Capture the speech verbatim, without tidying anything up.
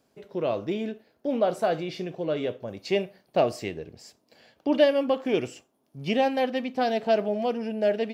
kural değil. Bunlar sadece işini kolay yapman için tavsiyelerimiz. Burada hemen bakıyoruz. Girenlerde bir tane karbon var, ürünlerde bir